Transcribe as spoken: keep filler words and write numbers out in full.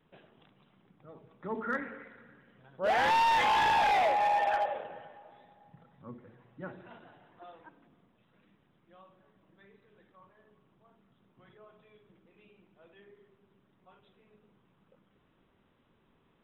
Oh, go Creek! Okay. Yes. Um, y'all based on the comment one, will y'all do any other munchkins?